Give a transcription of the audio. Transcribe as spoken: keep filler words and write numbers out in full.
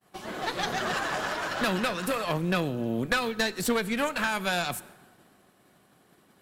No, no, oh, no, no. So if you don't have a... a